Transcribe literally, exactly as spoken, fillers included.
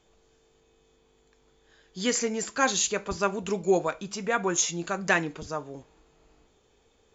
если не скажешь я позову другого и тебя больше никогда не позову